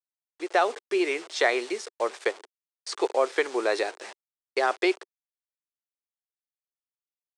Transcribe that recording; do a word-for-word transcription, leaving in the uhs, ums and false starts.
Without parent child is orphan, इसको orphan बोला जाता है। यहाँ पे एक